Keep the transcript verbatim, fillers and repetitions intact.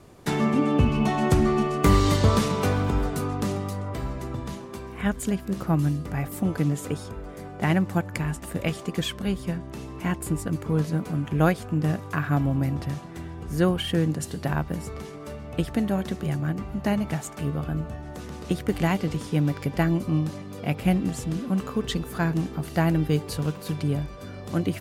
Herzlich willkommen bei Funkelndes Ich, deinem Podcast für echte Gespräche, Herzensimpulse und leuchtende Aha-Momente. So schön, dass du da bist. Ich bin Dorte Beermann und deine Gastgeberin. Ich begleite dich hier mit Gedanken, Erkenntnissen und Coaching-Fragen auf deinem Weg zurück zu dir. Und ich